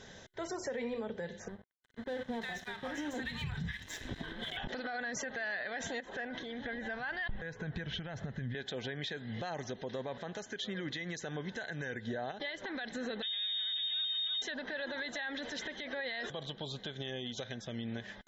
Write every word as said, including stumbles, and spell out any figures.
To są seryjni mordercy. To jest to są seryjni mordercy. Podobały nam się te właśnie scenki improwizowane. Jestem pierwszy raz na tym wieczorze i mi się bardzo podoba. Fantastyczni ludzie, niesamowita energia. Ja jestem bardzo zadowolona. Się dopiero dowiedziałam, że coś takiego jest. Bardzo pozytywnie i zachęcam innych.